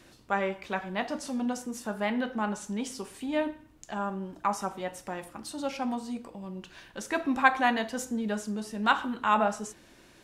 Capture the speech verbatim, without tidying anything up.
Bei Klarinette zumindest verwendet man es nicht so viel, ähm, außer jetzt bei französischer Musik. Und es gibt ein paar Klarinettisten, die das ein bisschen machen, aber es ist